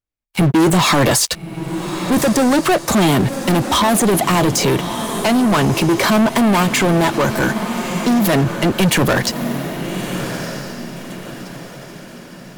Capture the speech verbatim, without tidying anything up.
can be the hardest. With a deliberate plan and a positive attitude, anyone can become a natural networker, even an introvert.